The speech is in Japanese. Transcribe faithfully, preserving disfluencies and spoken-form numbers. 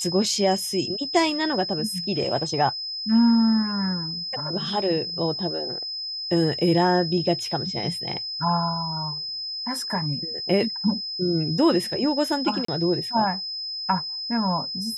過ごしやすいみたいなのが多分好きで、私が。うん。多分春を多分、うん、選びがちかもしれないですね。ああ、確かに。え、うん、どうですか？陽子さん的にはどうですか？はい。あ、でも、実